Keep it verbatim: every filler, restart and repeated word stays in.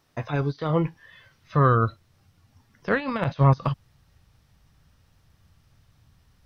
if I was down for thirty minutes when I was up.